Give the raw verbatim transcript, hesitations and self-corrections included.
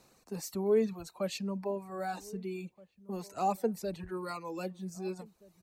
The stories with questionable veracity most often centered around alleged